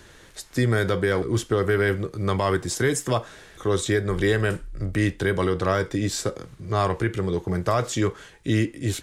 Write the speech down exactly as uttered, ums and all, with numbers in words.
s time da bi uspjela W W F nabaviti sredstva. Kroz jedno vrijeme bi trebali odraditi i naravno pripremu dokumentaciju i